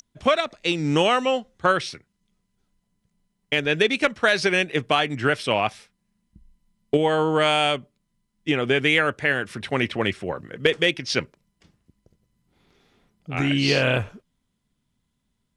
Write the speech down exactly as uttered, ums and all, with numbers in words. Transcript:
Put up a normal person, and then they become president if Biden drifts off, or, uh, you know, they're the heir apparent for twenty twenty-four. Make it simple. The uh,